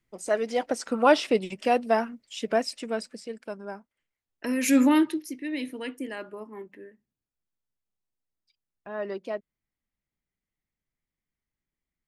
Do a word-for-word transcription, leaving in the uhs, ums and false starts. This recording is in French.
Ça veut dire parce que moi, je fais du Canva. Je sais pas si tu vois ce que c'est le Canva. Euh, je vois un tout petit peu, mais il faudrait que tu élabores un peu. Euh, le Canva.